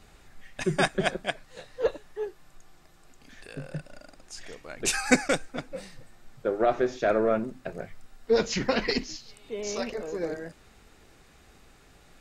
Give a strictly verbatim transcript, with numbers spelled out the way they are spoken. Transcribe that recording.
uh, let's go back. The roughest Shadowrun ever. That's right. Game Second over.